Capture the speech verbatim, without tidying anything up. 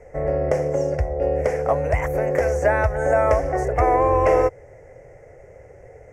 I'm laughing cause I've lost all